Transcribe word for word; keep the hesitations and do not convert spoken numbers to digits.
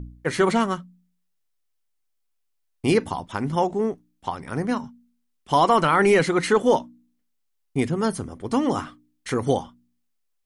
也吃不上啊。你跑蟠桃宫，跑娘娘庙，跑到哪儿你也是个吃货，你他妈怎么不动啊，吃货？